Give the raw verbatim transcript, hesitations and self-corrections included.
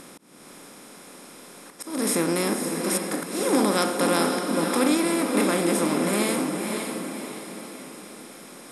そうですよね。いいものがあったらもう取り入れればいいんですもんね。